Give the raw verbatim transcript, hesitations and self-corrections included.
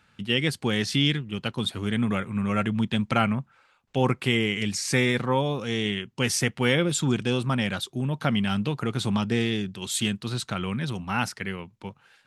llegues, puedes ir, yo te aconsejo ir en un, en un horario muy temprano, porque el cerro, eh, pues se puede subir de dos maneras. Uno, caminando, creo que son más de doscientos escalones o más, creo. po-